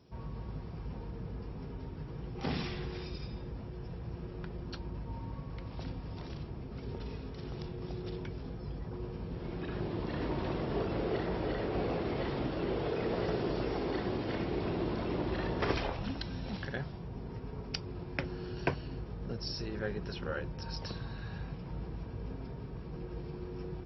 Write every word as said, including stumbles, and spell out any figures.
Okay. Let's see if I get this right. Just